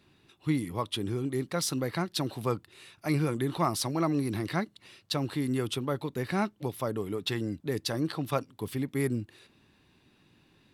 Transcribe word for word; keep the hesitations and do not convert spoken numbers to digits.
hủy hoặc chuyển hướng đến các sân bay khác trong khu vực, ảnh hưởng đến khoảng sáu mươi lăm nghìn hành khách, trong khi nhiều chuyến bay quốc tế khác buộc phải đổi lộ trình để tránh không phận của Philippines.